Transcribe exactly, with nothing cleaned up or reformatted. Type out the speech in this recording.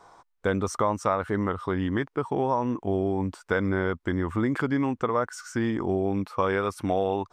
dann das Ganze eigentlich immer ein bisschen mitbekommen habe. Und dann äh, bin ich auf LinkedIn unterwegs gewesen und habe jedes Mal